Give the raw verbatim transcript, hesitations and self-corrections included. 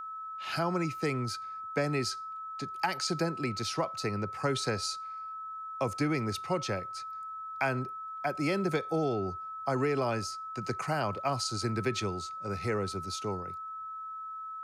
how many things Ben is accidentally disrupting in the process of doing this project. And at the end of it all, I realise that the crowd, us as individuals, are the heroes of the story.